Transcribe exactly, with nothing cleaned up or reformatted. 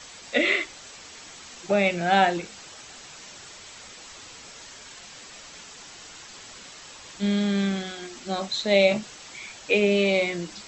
Bueno, dale. Mm, no sé. Eh,